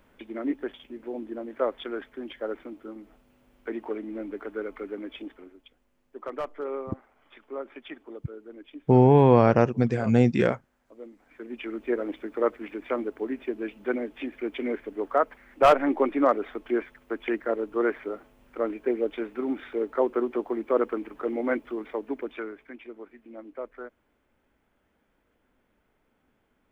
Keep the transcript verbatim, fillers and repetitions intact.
pe dinamită și vom dinamita acele stânci care sunt în pericol iminent de cădere pe D N cincisprezece. Deocamdată circula, se circulă pe D N cincisprezece. Oh, arar में ध्यान नहीं दिया. Avem serviciul rutier al Inspectoratului Județean de Poliție, deci D N cincisprezece nu este blocat, dar în continuare sfătuiesc pe cei care doresc să tranziteze acest drum să caute rute ocolitoare, pentru că în momentul sau după ce stâncile vor fi dinamitate,